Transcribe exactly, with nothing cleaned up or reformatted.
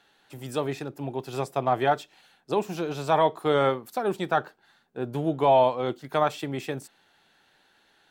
widzowie się nad tym mogą też zastanawiać. Załóżmy, że, że za rok, wcale już nie tak długo, kilkanaście miesięcy,